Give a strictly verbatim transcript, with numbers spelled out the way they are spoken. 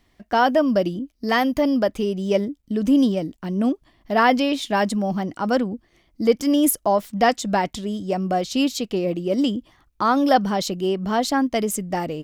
ಕಾದಂಬರಿ ಲ್ಯಾಂಥನ್ ಬಥೇರಿಯಲ್ ಲುಧಿನಿಯಲ್ ಅನ್ನು ರಾಜೇಶ್ ರಾಜಮೋಹನ್ ಅವರು ಲಿಟನೀಸ್ ಆಫ್ ಡಚ್ ಬ್ಯಾಟರಿ ಎಂಬ ಶೀರ್ಷಿಕೆಯಡಿಯಲ್ಲಿ ಆಂಗ್ಲ ಭಾಷೆಗೆ ಭಾಷಾಂತರಿಸಿದ್ದಾರೆ.